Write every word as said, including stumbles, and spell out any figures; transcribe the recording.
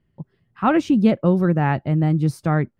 how does she get over that and then just start